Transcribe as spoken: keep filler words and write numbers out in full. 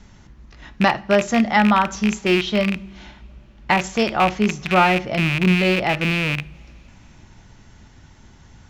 MacPherson M R T Station, Estate Office Drive and Boon Lay Avenue